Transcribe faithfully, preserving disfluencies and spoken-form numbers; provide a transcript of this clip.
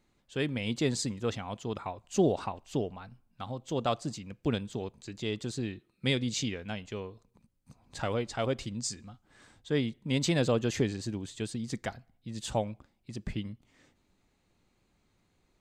所以每一件事你都想要做得好，做好做满，然后做到自己不能做，直接就是没有力气了，那你就才会才会停止嘛。所以年轻的时候就确实是如此，就是一直赶，一直冲，一直拼。